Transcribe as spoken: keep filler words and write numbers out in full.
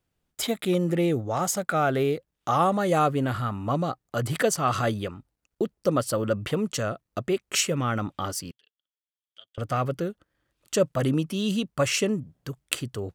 पथ्यकेन्द्रे वासकाले आमयाविनः मम अधिकसाहाय्यम्, उत्तमसौलभ्यं च अपेक्ष्यमाणम् आसीत्, तत्र तावत् च परिमितीः पश्यन् दुःखितोऽपि।